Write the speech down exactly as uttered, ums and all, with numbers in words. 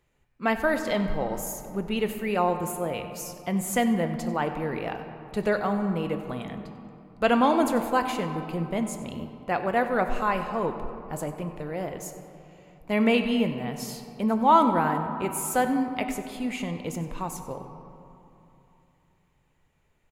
My first impulse would be to free all the slaves and send them to Liberia, to their own native land. But a moment's reflection would convince me that whatever of high hope, as I think there is, there may be in this, in the long run, its sudden execution is impossible.